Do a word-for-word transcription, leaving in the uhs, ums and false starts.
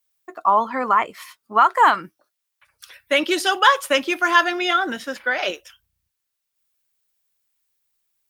all her life. Welcome. Thank you so much. Thank you for having me on. This is great.